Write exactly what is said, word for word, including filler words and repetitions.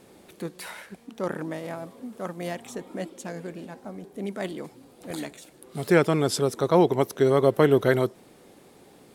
torme ja tormijärgset metsa küll, aga mitte nii palju õnneks. No tead on, et sa oled ka kaugematki väga palju käinud